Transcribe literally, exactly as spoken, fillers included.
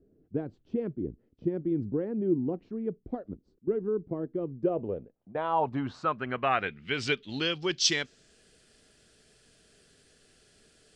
That's Champion. Champion's brand new luxury apartments, River Park of Dublin. Now do something about it. Visit Live with Champion.